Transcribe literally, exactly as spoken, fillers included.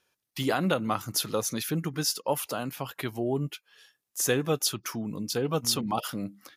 die anderen machen zu lassen. Ich finde, du bist oft einfach gewohnt, selber zu tun und selber mhm. zu machen.